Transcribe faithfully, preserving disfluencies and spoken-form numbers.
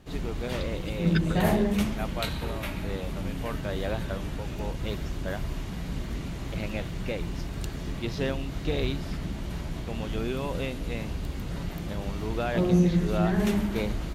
Yo creo que eh, eh, la parte donde no me importa ya gastar un poco extra es en el case. Si hubiese un case, como yo vivo en, en, en un lugar aquí en mi ciudad que